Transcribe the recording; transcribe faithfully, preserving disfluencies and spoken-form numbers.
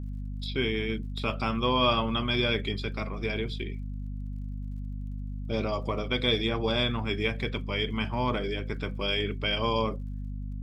Sí, sacando a una media de quince carros diarios, sí. Pero acuérdate que hay días buenos, hay días que te puede ir mejor, hay días que te puede ir peor.